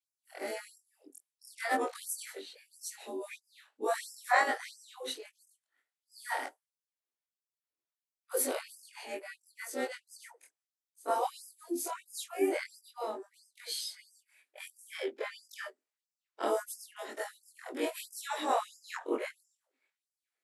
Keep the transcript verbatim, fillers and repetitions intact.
آآ أنا باتبسط في ال في الحوار، وهي فعلًا هيوش يعني هي بُصّي هاقول لِك حاجة، بالنسبة للبيوت فهو بيكون صعب شوية لإن هو ما بيبقاش بعيد آه لوحدها بصراحة